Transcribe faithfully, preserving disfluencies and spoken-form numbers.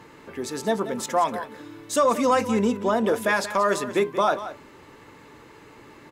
has never been stronger. So if you like the unique blend of fast cars and big butt,